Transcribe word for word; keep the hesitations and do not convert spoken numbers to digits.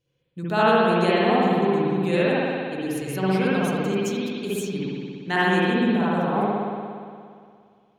Nous parlerons également du rôle de Google et de ses enjeux dans cette éthique S E O. Marie-Éline nous parlera